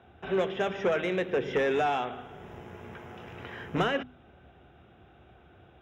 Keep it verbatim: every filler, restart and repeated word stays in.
אנחנו עכשיו שואלים את השאלה, מה